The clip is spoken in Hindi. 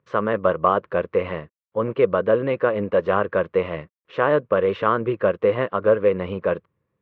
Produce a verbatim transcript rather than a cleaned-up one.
समय बर्बाद करते हैं, उनके बदलने का इंतजार करते हैं, शायद परेशान भी करते हैं अगर वे नहीं करते।